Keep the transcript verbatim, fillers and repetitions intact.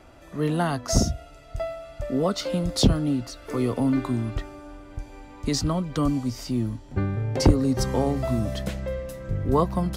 Relax. Watch him turn it for your own good. He's not done with you till it's all good. Welcome to